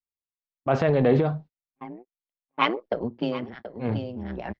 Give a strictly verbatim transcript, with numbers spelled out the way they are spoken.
Bạn xem cái đấy chưa? Thám tử Kiên hả? Ừ. Kiên hả? Dạo